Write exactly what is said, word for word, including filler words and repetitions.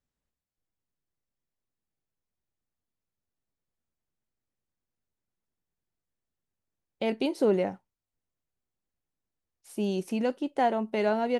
El Pin Zulia. Sí, sí lo quitaron, pero han abierto